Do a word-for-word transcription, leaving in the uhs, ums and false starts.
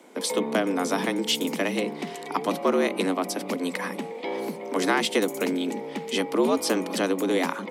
vstupem na zahraniční trhy a podporuje inovace v podnikání. Možná ještě doplním, že průvodcem pořadu budu já.